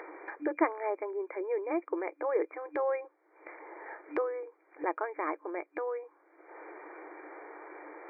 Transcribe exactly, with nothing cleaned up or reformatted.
Tôi càng ngày càng nhìn thấy nhiều nét của mẹ tôi ở trong tôi. Tôi là con gái của mẹ tôi.